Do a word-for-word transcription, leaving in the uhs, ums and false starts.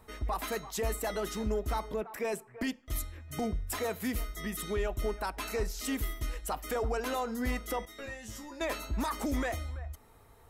Pas fait jazz, y'a dans journaux qui prend treize bits. Bouc très vif, besoin en compte à treize chiffres. Ça fait ouais l'ennui, t'en plein journée. Makoume.